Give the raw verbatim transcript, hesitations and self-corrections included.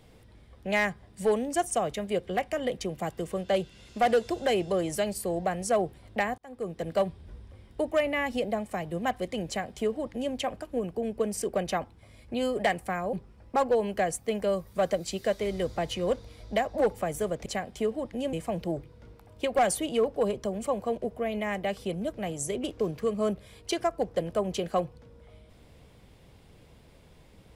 Nga vốn rất giỏi trong việc lách các lệnh trừng phạt từ phương Tây và được thúc đẩy bởi doanh số bán dầu đã tăng cường tấn công. Ukraine hiện đang phải đối mặt với tình trạng thiếu hụt nghiêm trọng các nguồn cung quân sự quan trọng như đạn pháo, bao gồm cả Stinger và thậm chí cả tên lửa Patriot đã buộc phải rơi vào tình trạng thiếu hụt nghiêm trọng phòng thủ. Hiệu quả suy yếu của hệ thống phòng không Ukraine đã khiến nước này dễ bị tổn thương hơn trước các cuộc tấn công trên không.